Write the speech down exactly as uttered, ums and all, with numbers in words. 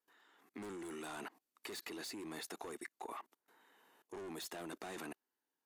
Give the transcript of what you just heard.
myllyllään keskellä siimeistä koivikkoa, ruumis täynnä päivän